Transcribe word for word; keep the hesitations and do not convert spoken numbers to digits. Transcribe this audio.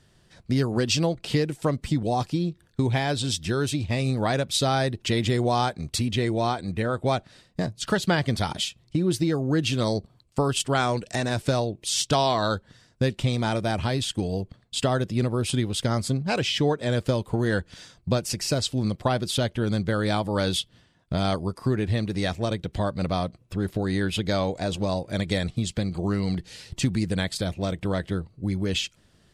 The original kid from Pewaukee who has his jersey hanging right upside J J. Watt and T J. Watt and Derek Watt. Yeah, it's Chris McIntosh. He was the original first-round N F L star that came out of that high school, started at the University of Wisconsin, had a short N F L career, but successful in the private sector, and then Barry Alvarez uh, recruited him to the athletic department about three or four years ago as well. And again, he's been groomed to be the next athletic director. We wish